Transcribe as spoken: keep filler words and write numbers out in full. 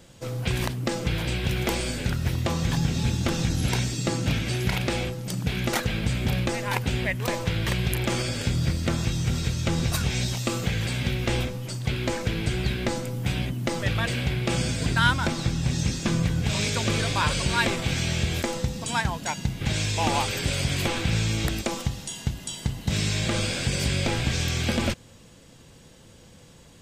ไม่ทานเป็ดด้วยเป็ดมันมุดน้ำอ่ะตรงนี้ตรงนี้ลำบากต้องไล่ต้องไล่ออกจากบ่ออ่ะ